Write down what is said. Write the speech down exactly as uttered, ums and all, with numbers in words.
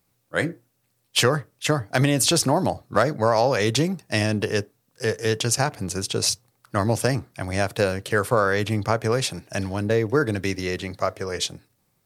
right? Sure, sure. I mean, it's just normal, right? We're all aging, and it, it it just happens. It's just a normal thing, and we have to care for our aging population. And one day we're going to be the aging population.